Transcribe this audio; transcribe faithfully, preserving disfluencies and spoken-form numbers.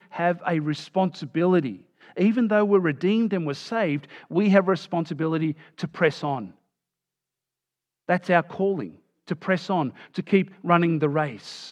have a responsibility. Even though we're redeemed and we're saved, we have a responsibility to press on. That's our calling, to press on, to keep running the race.